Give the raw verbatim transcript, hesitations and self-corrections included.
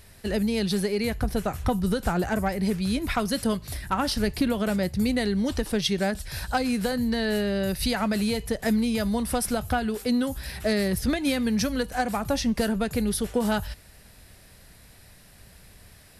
الأمنية الجزائرية قبضت على أربع إرهابيين بحوزتهم عشرة كيلوغرامات من المتفجرات. أيضا في عمليات أمنية منفصلة قالوا أنه ثمانية من جملة أربعة عشر كرهبة كانوا يسوقوها